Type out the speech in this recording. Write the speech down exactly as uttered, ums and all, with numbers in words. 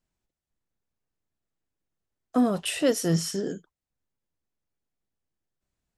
哦，确实是。